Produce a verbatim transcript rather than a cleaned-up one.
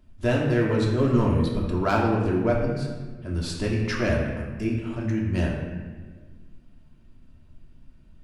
Then there was no noise but the rattle of their weapons and the steady tread of eight hundred men.